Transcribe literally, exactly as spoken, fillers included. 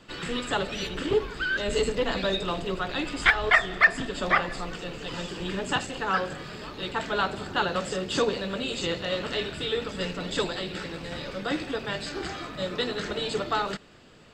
Toen ik zelf ieder drie. Uh, ze is in binnen- en buitenland heel vaak uitgesteld. Je ziet er zo uit, want uh, ik ben toen negenenzestig gehaald. Uh, ik heb me laten vertellen dat ze het showen in een manege uh, nog eigenlijk veel leuker vindt dan het showen eigenlijk in een, uh, op een buitenclubmatch. Uh, binnen het manege bepalen